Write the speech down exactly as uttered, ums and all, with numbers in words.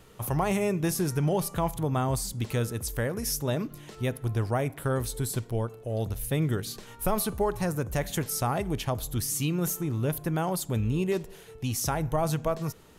For my hand, this is the most comfortable mouse because it's fairly slim, yet with the right curves to support all the fingers. Thumb support has the textured side, which helps to seamlessly lift the mouse when needed. The side browser buttons